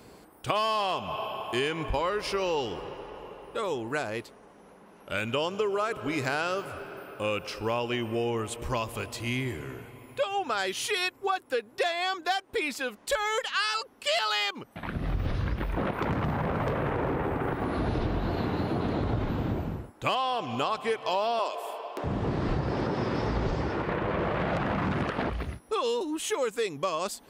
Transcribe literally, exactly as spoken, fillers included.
Tom, impartial. Oh, right. And on the right we have a Trolley Wars profiteer. Oh my shit, what the damn? That piece of turd, I'll kill him! Tom, knock it off! Oh, sure thing, boss.